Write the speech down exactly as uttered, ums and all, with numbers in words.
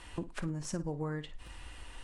from the simple word